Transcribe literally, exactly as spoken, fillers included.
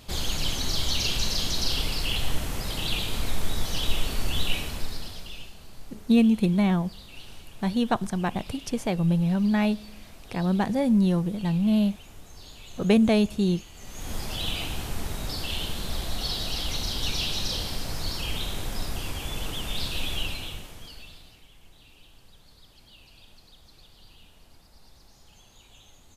Tự nhiên như thế nào. Và hy vọng rằng bạn đã thích chia sẻ của mình ngày hôm nay. Cảm ơn bạn rất là nhiều vì đã lắng nghe. Ở bên đây thì